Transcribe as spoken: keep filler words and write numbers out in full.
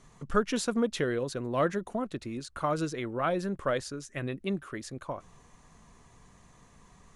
The purchase of materials in larger quantities causes a rise in prices and an increase in cost.